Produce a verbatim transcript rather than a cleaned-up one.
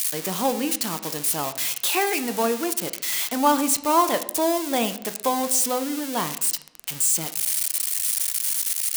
The whole leaf toppled and fell, carrying the boy with it, and while he sprawled at full length, the folds slowly relaxed and set